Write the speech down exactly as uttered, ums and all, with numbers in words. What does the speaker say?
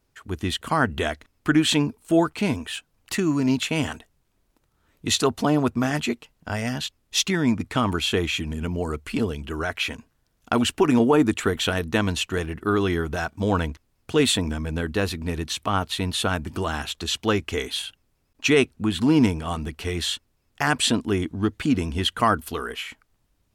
with his card deck producing four kings, two in each hand. "You still playing with magic?" I asked, steering the conversation in a more appealing direction. I was putting away the tricks I had demonstrated earlier that morning, placing them in their designated spots inside the glass display case. Jake was leaning on the case, absently repeating his card flourish.